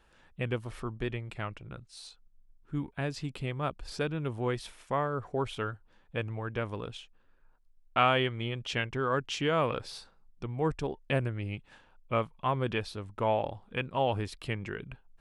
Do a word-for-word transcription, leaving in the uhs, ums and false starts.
and of a forbidding countenance, who, as he came up, said in a voice far hoarser and more devilish, I am the enchanter Archialus, the mortal enemy of Amadis of Gaul and all his kindred.